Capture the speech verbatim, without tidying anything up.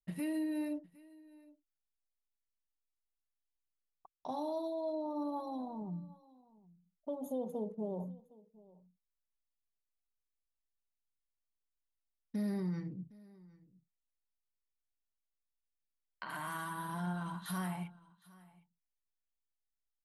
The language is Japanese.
へえ、ああ、ほうほうほうほう。うん。ああ、はい。